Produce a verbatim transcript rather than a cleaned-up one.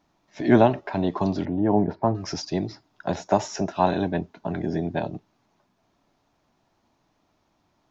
Für Irland kann die Konsolidierung des Bankensystems als das zentrale Element angesehen werden.